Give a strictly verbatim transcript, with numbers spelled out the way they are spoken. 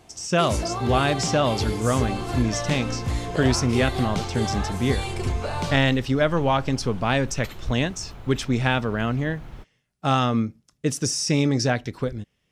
Cells, live cells, are growing in these tanks, producing the ethanol that turns into beer. And if you ever walk into a biotech plant, which we have around here, um, it's the same exact equipment.